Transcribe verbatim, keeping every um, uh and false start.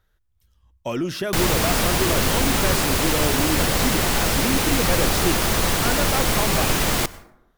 Olusegun Obasanjo was the only person who ruled Nigeria as military head of state, and let that come back.